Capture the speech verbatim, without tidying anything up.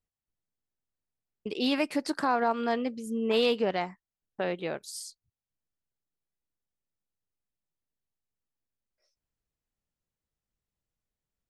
Şimdi İyi ve kötü kavramlarını biz neye göre söylüyoruz?